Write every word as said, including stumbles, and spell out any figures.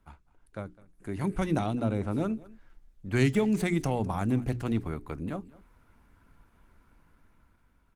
그러니까 그 형편이 나은 나라에서는 뇌경색이 더 많은 패턴이 보였거든요.